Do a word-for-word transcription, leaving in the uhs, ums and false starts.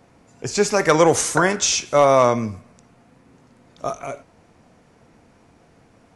It's just like a little French, um, uh,